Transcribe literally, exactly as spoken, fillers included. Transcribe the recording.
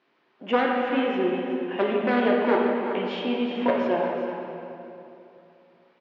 John Fraser, Halima Yacob, and Shirin Fozdar.